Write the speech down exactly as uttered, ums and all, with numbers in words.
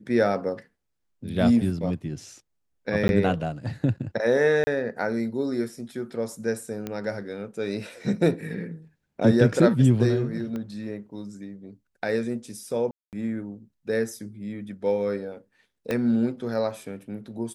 piaba Já fiz viva. muito isso. Pra aprender a nadar, né? É, aí eu engoli, eu senti o troço descendo na garganta aí. Tem, Aí tem que ser vivo, atravessei o né? rio no dia, inclusive. Aí a gente sobe o rio, desce o rio de boia. É muito relaxante, muito gostoso.